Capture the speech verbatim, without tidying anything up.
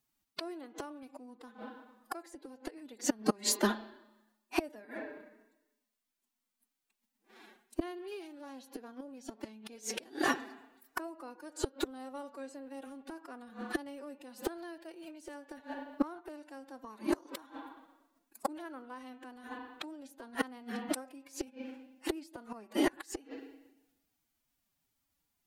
Toinen tammikuuta kaksituhattayhdeksäntoista. Heather. Näen miehen lähestyvän lumisateen keskellä. Kaukaa katsottuna ja valkoisen verhon takana hän ei oikeastaan näytä ihmiseltä, vaan pelkältä varjolta. Kun hän on lähempänä, tunnistan hänen Dougiksi, riistanhoitajaksi.